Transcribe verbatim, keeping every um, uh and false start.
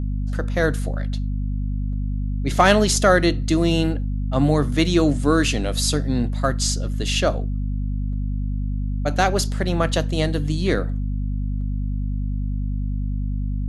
prepared for it. We finally started doing a more video version of certain parts of the show. But that was pretty much at the end of the year.